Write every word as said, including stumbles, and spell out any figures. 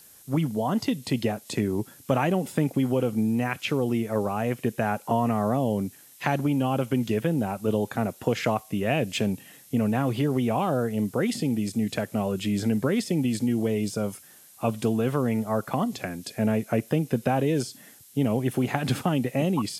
we wanted to get to, but I don't think we would have naturally arrived at that on our own had we not have been given that little kind of push off the edge. And, you know, now here we are embracing these new technologies and embracing these new ways of of delivering our content. And I, I think that that is, you know, if we had to find any